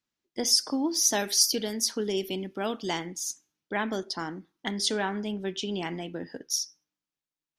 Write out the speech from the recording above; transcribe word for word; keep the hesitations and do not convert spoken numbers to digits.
The school serves students who live in Broadlands, Brambleton, and surrounding Virginia neighborhoods.